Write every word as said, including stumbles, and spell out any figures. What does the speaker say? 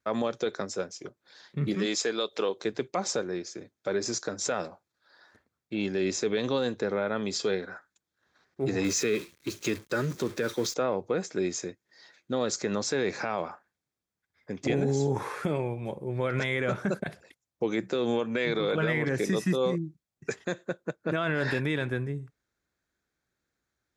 está muerto de cansancio. Uh-huh. Y le dice el otro, ¿qué te pasa? Le dice, pareces cansado. Y le dice, vengo de enterrar a mi suegra. Uh-huh. Y le dice, ¿y qué tanto te ha costado? Pues le dice, no, es que no se dejaba. ¿Entiendes? Uh, humor negro. Un poquito de humor negro, humor ¿verdad? Negro, sí, no, sí, todo... sí. no, no lo entendí, lo entendí.